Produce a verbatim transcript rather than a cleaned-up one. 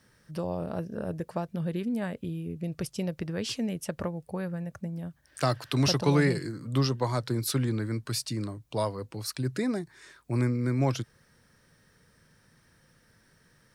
до адекватного рівня, і він постійно підвищений, і це провокує виникнення. Так, тому що патології. Коли дуже багато інсуліну, він постійно плаває повз клітини, вони не можуть